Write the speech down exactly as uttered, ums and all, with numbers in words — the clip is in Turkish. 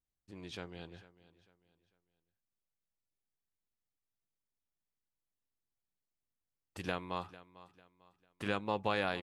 dinleyeceğim yani. Dilenma. Dilenma bayağı